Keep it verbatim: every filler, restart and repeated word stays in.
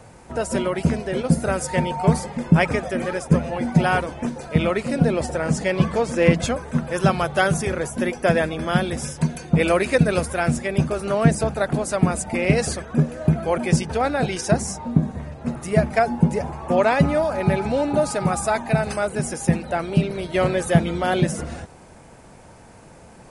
El origen de los transgénicos, hay que entender esto muy claro. El origen de los transgénicos, de hecho, es la matanza irrestricta de animales. El origen de los transgénicos no es otra cosa más que eso, porque si tú analizas, día, día, por año en el mundo se masacran más de sesenta mil millones de animales.